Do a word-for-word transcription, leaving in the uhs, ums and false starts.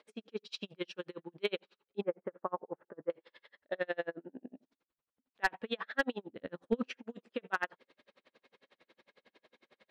چیزی که چیده شده بوده این اتفاق افتاده. در پی همین حکم بود که بعد